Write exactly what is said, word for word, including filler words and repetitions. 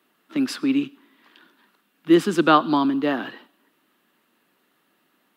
thing, sweetie. This is about mom and dad.